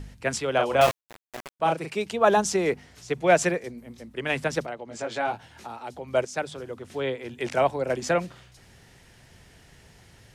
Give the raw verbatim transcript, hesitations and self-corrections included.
que han sido elaborados partes. ¿Qué, qué balance se puede hacer en, en, en primera instancia para comenzar ya a, a conversar sobre lo que fue el, el trabajo que realizaron?